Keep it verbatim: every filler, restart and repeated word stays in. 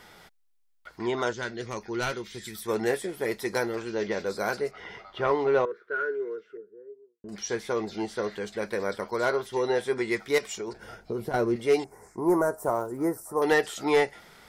Nie ma żadnych okularów przeciwsłonecznych. Tutaj cyganorzy do dziadogady. Ciągle o staniu, o siedzeniu. Przesądni są też na temat okularów słonecznych. Będzie pieprzył to cały dzień. Nie ma co. Jest słonecznie.